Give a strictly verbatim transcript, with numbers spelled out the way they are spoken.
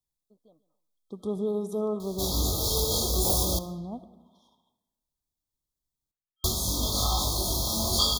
¿Tú prefieres devolver el...